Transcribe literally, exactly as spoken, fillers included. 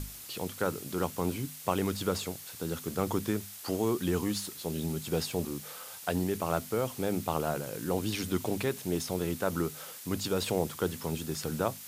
en tout cas de leur point de vue, par les motivations. C'est-à-dire que d'un côté, pour eux, les Russes sont d'une motivation de, animée par la peur, même par la, la, l'envie juste de conquête, mais sans véritable motivation, en tout cas du point de vue des soldats.